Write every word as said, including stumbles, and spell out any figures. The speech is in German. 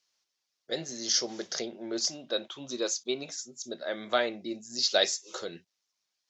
Wenn Sie sie schon betrinken müssen, dann tun Sie das wenigstens mit einem Wein, den Sie sich leisten können.